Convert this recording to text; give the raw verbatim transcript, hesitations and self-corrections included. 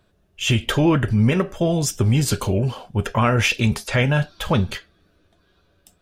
She toured Menopause the Musical with Irish entertainer Twink.